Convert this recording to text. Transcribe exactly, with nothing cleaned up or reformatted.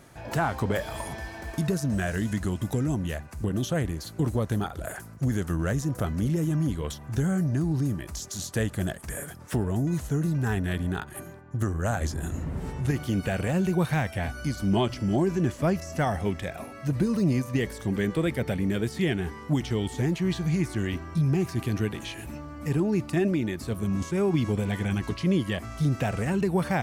Taco Bell. It doesn't matter if you go to Colombia, Buenos Aires, or Guatemala. With the Verizon Familia y Amigos, there are no limits to stay connected for only thirty-nine ninety-nine. Verizon. The Quinta Real de Oaxaca is much more than a five-star hotel. The building is the ex-convento de Catalina de Siena, which holds centuries of history in Mexican tradition. At only ten minutes of the Museo Vivo de la Grana Cochinilla, Quinta Real de Oaxaca